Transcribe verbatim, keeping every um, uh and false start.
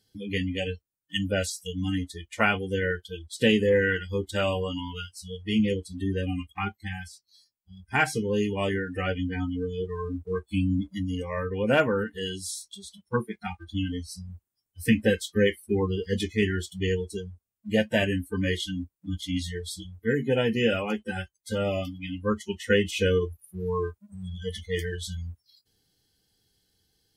again, you got to invest the money to travel there, to stay there at a hotel and all that. So being able to do that on a podcast uh, passively while you're driving down the road or working in the yard or whatever is just a perfect opportunity. So I think that's great for the educators to be able to get that information much easier. So very good idea. I like that. Um, you know, virtual trade show for uh, educators and